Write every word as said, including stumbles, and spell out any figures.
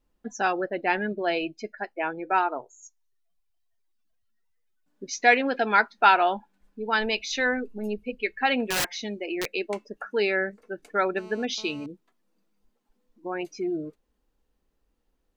saw with a diamond blade to cut down your bottles. If starting with a marked bottle, you want to make sure when you pick your cutting direction that you're able to clear the throat of the machine. I'm going to